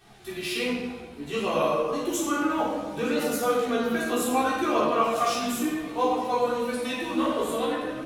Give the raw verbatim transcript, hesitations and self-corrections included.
C'est des chiens. Je veux dire, euh, on est tous même là. Demain, ça sera eux qui manifestent, on sera avec eux, on va pas leur cracher dessus. Oh, pourquoi on manifeste et tout? Non, on sera avec eux.